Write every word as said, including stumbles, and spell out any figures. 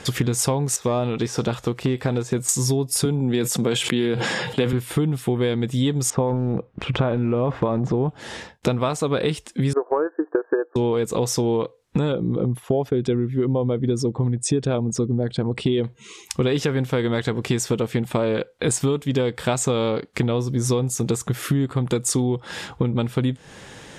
so viele Songs waren und ich so dachte, okay, kann das jetzt so zünden, wie jetzt zum Beispiel Level fünf, wo wir mit jedem Song total in Love waren, so. Dann war es aber echt, wie so häufig, dass wir jetzt so, jetzt auch so, ne, im, im Vorfeld der Review immer mal wieder so kommuniziert haben und so gemerkt haben, okay, oder ich auf jeden Fall gemerkt habe, okay, es wird auf jeden Fall, es wird wieder krasser, genauso wie sonst und das Gefühl kommt dazu und man verliebt